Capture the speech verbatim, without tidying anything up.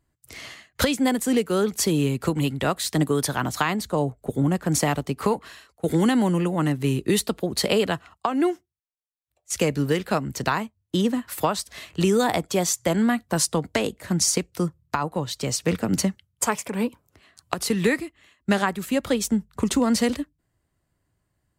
Prisen den er tidligere gået til Copenhagen Dogs, den er gået til Randers Regnskov, Coronakoncerter punktum d k, Coronamonologerne ved Østerbro Teater, og nu skal jeg byde velkommen til dig, Eva Frost, leder af Jazz Danmark, der står bag konceptet Baggårdsjazz. Velkommen til. Tak skal du have. Og tillykke med Radio fire-prisen, Kulturens Helte.